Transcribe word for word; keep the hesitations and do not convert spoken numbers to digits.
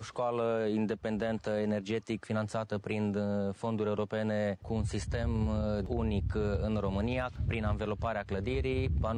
Școală independentă, energetic, finanțată prin fonduri europene, cu un sistem unic în România, prin anveloparea clădirii.